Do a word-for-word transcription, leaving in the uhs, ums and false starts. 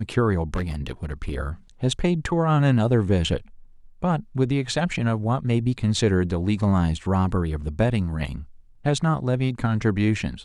mercurial brigand, it would appear, has paid Turan another visit, but, with the exception of what may be considered the legalized robbery of the betting ring, has not levied contributions.